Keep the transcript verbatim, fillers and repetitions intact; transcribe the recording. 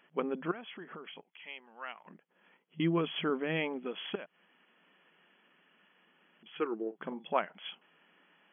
When the dress rehearsal came around, he was surveying the set with considerable compliance.